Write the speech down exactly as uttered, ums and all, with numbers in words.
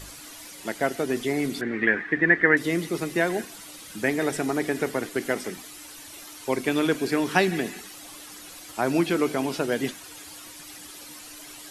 La carta de James en inglés. ¿Qué tiene que ver James con Santiago? Venga la semana que entra para explicárselo. ¿Por qué no le pusieron Jaime? Hay mucho de lo que vamos a ver.